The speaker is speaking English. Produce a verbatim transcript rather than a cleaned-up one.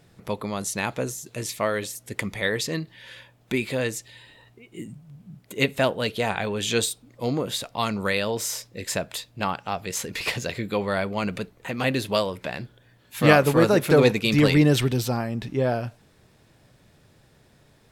Pokemon Snap as as far as the comparison, because it, it felt like, yeah, I was just almost on rails, except not obviously because I could go where I wanted, but I might as well have been. For, yeah, the for, way like for the, the way the gameplay, the arenas were designed. Yeah.